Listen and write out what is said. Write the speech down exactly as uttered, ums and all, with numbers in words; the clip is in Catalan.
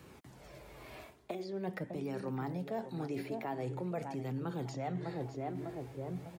És una capella romànica modificada i convertida en magatzem, magatzem, magatzem.